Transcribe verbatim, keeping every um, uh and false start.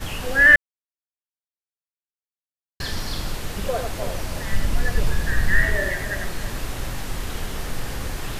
เพราะว่ากด